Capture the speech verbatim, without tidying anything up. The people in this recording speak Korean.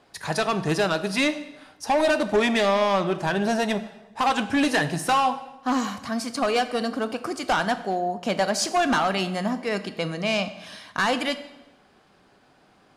가져가면 되잖아, 그지? 성이라도 보이면 우리 담임선생님 화가 좀 풀리지 않겠어? 아, 당시 저희 학교는 그렇게 크지도 않았고 게다가 시골 마을에 있는 학교였기 때문에 아이들의